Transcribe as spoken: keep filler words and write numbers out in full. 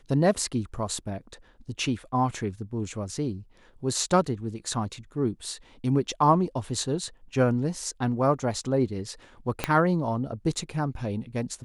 The Nevsky Prospect, the chief artery of the bourgeoisie, was studded with excited groups in which army officers, journalists and well-dressed ladies were carrying on a bitter campaign against the